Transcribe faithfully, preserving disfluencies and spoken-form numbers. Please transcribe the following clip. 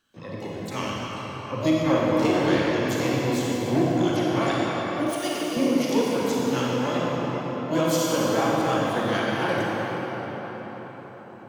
at a given time. A big part of the data understanding this group notoriety helps make a huge difference in time to money. We also spend a lot of time figuring out how to do it.